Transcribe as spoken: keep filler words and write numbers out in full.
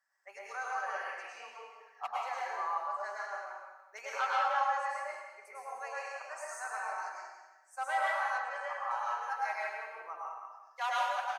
लेकिन पूरा अब लेकिन अब इसमें होगा कि समय बनाना समय बनाना क्या